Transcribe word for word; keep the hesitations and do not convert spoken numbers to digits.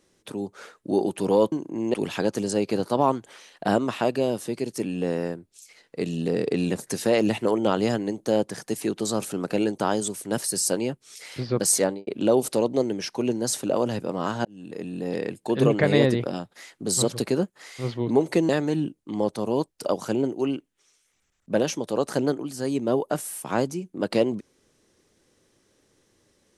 مترو وقطارات والحاجات اللي زي كده. طبعا اهم حاجة فكرة ال ال الاختفاء اللي احنا قلنا عليها، ان انت تختفي وتظهر في المكان اللي انت عايزه في نفس الثانية. بس بالظبط. يعني لو افترضنا ان مش كل الناس في الاول هيبقى معاها ال ال القدرة ان هي الإمكانية دي. تبقى بالظبط مظبوط. كده، مظبوط. ممكن نعمل مطارات، او خلينا نقول بلاش مطارات، خلينا نقول زي موقف عادي، مكان